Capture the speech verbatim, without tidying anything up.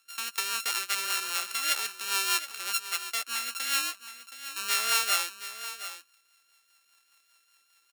key things that you're going to want to look at would be gross profit margin. Know like